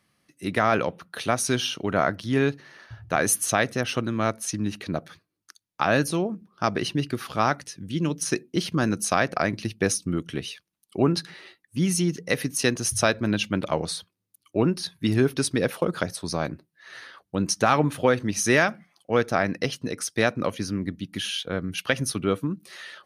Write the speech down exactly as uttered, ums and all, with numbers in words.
egal ob klassisch oder agil, da ist Zeit ja schon immer ziemlich knapp. Also habe ich mich gefragt, wie nutze ich meine Zeit eigentlich bestmöglich? Und wie sieht effizientes Zeitmanagement aus? Und wie hilft es mir, erfolgreich zu sein? Und darum freue ich mich sehr, heute einen echten Experten auf diesem Gebiet ges- äh, sprechen zu dürfen.